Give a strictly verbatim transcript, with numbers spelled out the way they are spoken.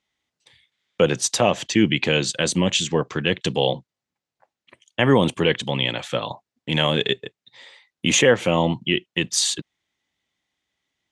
But it's tough too, because as much as we're predictable, everyone's predictable in the N F L. You know, it, you share film, you, it's